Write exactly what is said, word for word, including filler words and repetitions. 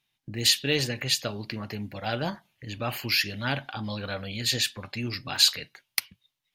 Després d'aquesta última temporada es va fusionar amb el Granollers Esportius Bàsquet.